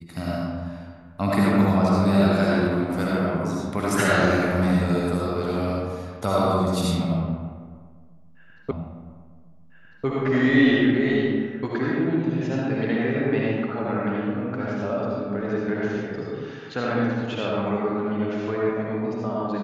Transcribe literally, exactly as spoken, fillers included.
Ah, aunque no como más de la calle por, pero por estar alegre en medio de todo, pero todo muy chimo. Ok, ok, ok, muy interesante. Mira que de México, bueno, en México nunca he estado, entonces me parece perfecto. Solamente he escuchado, me acuerdo cuando niño fue, a mí me estábamos en